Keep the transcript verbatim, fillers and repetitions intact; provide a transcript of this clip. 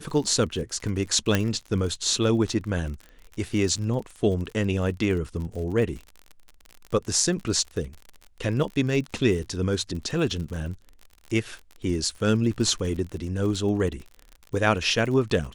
difficult subjects can be explained to the most slow-witted man if he has not formed any idea of them already. But the simplest thing cannot be made clear to the most intelligent man if he is firmly persuaded that he knows already, without a shadow of doubt,